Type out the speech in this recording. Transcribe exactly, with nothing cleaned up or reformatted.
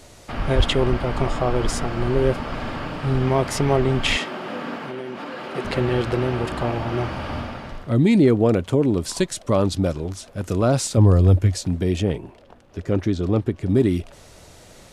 վերջի օլիմպիական խաղերի սահմանելու եւ մաքսիմալ ինչ պետք է ներդնեմ, որ կարողանամ. Armenia won a total of six bronze medals at the last Summer Olympics in Beijing. The country's Olympic Committee